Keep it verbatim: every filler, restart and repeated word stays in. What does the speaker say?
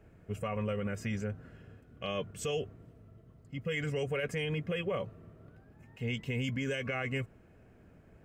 He was five and eleven that season. Uh, so he played his role for that team, and he played well. Can he, can he be that guy again?